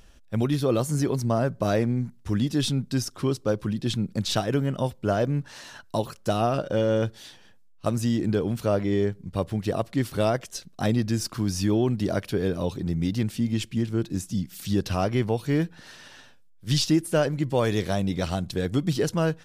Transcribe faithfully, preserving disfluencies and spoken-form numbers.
Herr Molitor, lassen Sie uns mal beim politischen Diskurs, bei politischen Entscheidungen auch bleiben. Auch da äh, haben Sie in der Umfrage ein paar Punkte abgefragt. Eine Diskussion, die aktuell auch in den Medien viel gespielt wird, ist die Vier-Tage-Woche. Wie steht's da im Gebäudereinigerhandwerk? Würde mich erstmal